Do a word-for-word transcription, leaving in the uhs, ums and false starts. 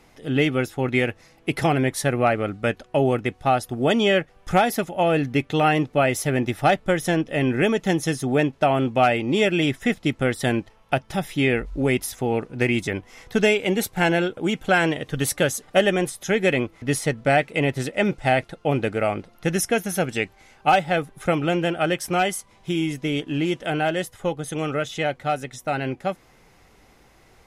labors for their economic survival. But over the past one year, price of oil declined by seventy-five percent and remittances went down by nearly fifty percent. A tough year waits for the region. Today in this panel, we plan to discuss elements triggering this setback and its impact on the ground. To discuss the subject, I have from London Alex Nice. He is the lead analyst focusing on Russia, Kazakhstan and Kazakhstan.